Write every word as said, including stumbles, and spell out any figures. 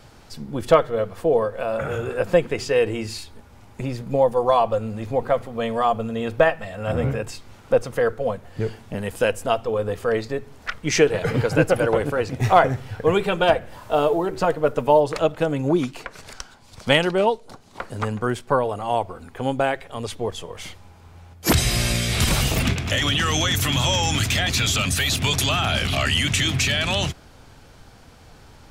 we've talked about it before. Uh, I think they said he's he's more of a Robin. He's more comfortable being Robin than he is Batman, and I mm-hmm. think that's that's a fair point. Yep. And if that's not the way they phrased it, you should have, because that's a better way of phrasing it. All right, when we come back, uh, we're going to talk about the Vols' upcoming week, Vanderbilt, and then Bruce Pearl and Auburn. Coming back on the Sports Source. Hey, when you're away from home, catch us on Facebook Live, our YouTube channel.